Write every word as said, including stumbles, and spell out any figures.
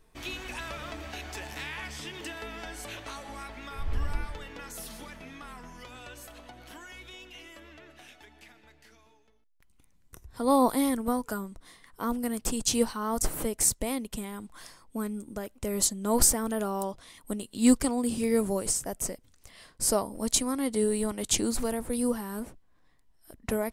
Hello and welcome. I'm gonna teach you how to fix Bandicam when like there's no sound at all, when you can only hear your voice. That's it. So what you want to do, you want to choose whatever you have, direct